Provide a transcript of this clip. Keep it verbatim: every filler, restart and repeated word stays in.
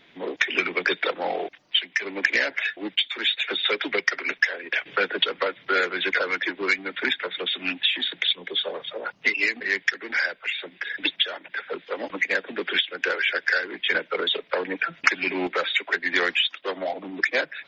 ክልሉ በገጠመው ችግር ምክንያት ውጭ ቱሪስት ፍሰቱ በቅዱ ልክ አይደለም። በተጨባጭ በበጀት ዓመት የጎበኘው ቱሪስት አስራ ስምንት ሺህ ስድስት መቶ ሰባ ሰባት ይሄም የእቅዱን ሀያ ፐርሰንት ብቻ ነው ተፈጸመው። ምክንያቱም በቱሪስት መዳረሻ አካባቢዎች የነበረው የጸጥታ ሁኔታ ክልሉ በአስቸኳይ ጊዜዎች ውስጥ በመሆኑ ምክንያት